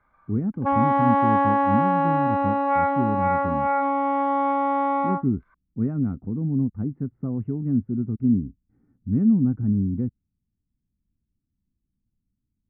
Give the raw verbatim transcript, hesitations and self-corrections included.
親とその関係と同じであると教えられています。よく親が子供の大切さを表現するときに、目の中に入れ